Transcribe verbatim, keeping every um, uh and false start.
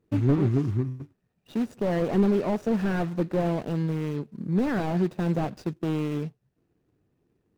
Mm-hmm, mm-hmm. She's scary. And then we also have the girl in the mirror who turns out to be